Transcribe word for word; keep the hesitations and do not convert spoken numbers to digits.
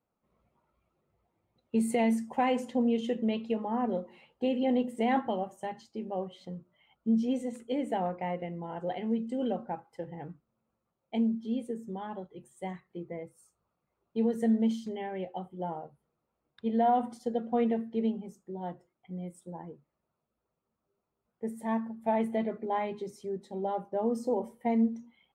He says, Christ, whom you should make your model, gave you an example of such devotion. And Jesus is our guide and model, and we do look up to him. And Jesus modeled exactly this. He was a missionary of love. He loved to the point of giving his blood and his life. The sacrifice that obliges you to love those who offend